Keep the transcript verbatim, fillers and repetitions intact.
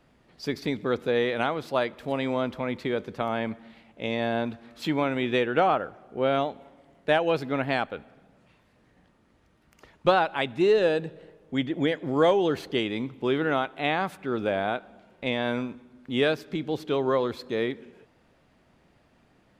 sixteenth birthday, and I was like twenty-one, twenty-two at the time, and she wanted me to date her daughter. Well, that wasn't going to happen. But I did, we did, went roller skating, believe it or not, after that, and yes, people still roller skate.